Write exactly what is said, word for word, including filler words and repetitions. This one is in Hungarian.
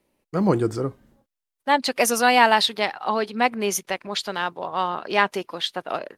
Nem mondjad, Zero. Nem csak ez az ajánlás, ugye, ahogy megnézitek mostanában a játékos, tehát a